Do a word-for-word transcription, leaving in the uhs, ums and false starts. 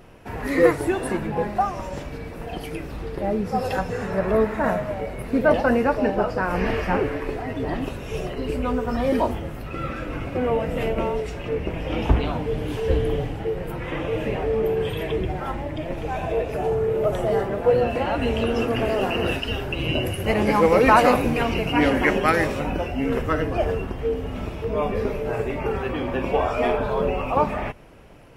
Ja, je ziet achter de logo. Die valt van hier ook met wat samen. Ja. Het is een ander van helemaal. Hallo, helemaal. Pero ni aunque pagues, ni aunque pagues. Ni aunque pagues, ni aunque pagues.